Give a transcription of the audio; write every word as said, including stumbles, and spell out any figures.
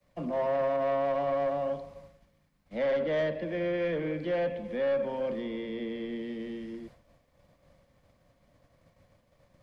Hegyet, völgyet beborít.